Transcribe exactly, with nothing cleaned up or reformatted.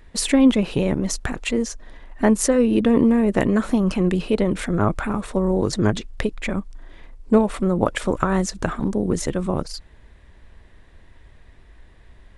A stranger here, Miss Patches, and so you don't know that nothing can be hidden from our powerful ruler's magic picture, nor from the watchful eyes of the humble Wizard of Oz.